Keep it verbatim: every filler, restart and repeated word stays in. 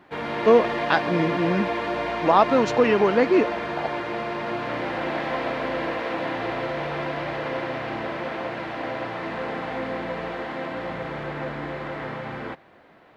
तो वहाँ पे उसको ये बोले कि